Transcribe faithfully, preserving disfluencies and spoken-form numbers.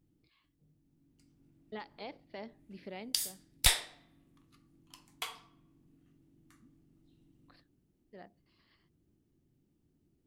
La F di Firenze. Cos'è?